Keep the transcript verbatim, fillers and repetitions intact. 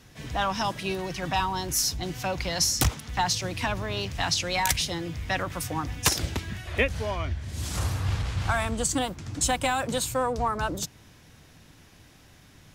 That'll help you with your balance and focus, faster recovery, faster reaction, better performance. Hit one. All right, I'm just gonna check out just for a warm-up.